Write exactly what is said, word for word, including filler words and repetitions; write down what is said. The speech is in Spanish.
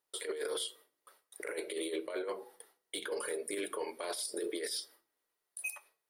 quevedos, requerí el palo y con gentil compás de pies